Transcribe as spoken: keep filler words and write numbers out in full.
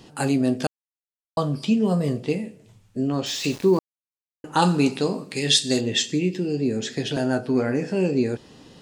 alimentar continuamente nos sitúa en un ámbito que es del Espíritu de Dios, que es la naturaleza de Dios,